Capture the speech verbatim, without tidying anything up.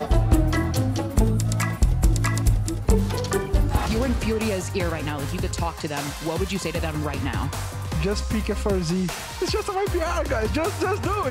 You were in Furia's ear right now. If you could talk to them, what would you say to them right now? Just pick a F R Z. It's just a Y P R, guys. Just, just do it.